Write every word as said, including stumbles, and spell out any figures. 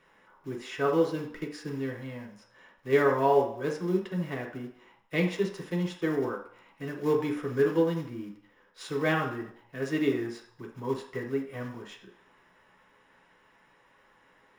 with shovels and picks in their hands. They are all resolute and happy, anxious to finish their work, and it will be formidable indeed, surrounded, as it is, with most deadly ambushes.